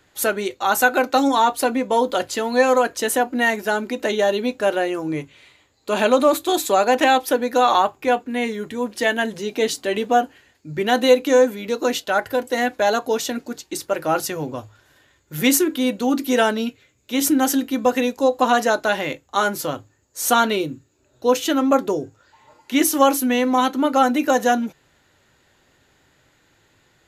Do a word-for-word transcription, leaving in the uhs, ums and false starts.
सभी आशा करता हूँ आप सभी बहुत अच्छे होंगे और अच्छे से अपने एग्ज़ाम की तैयारी भी कर रहे होंगे। तो हेलो दोस्तों, स्वागत है आप सभी का आपके अपने यूट्यूब चैनल जी के स्टडी पर। बिना देर के हुए वीडियो को स्टार्ट करते हैं। पहला क्वेश्चन कुछ इस प्रकार से होगा, विश्व की दूध की रानी किस नस्ल की बकरी को कहा जाता है? आंसर सानेन। क्वेश्चन नंबर दो, किस वर्ष में महात्मा गांधी का जन्म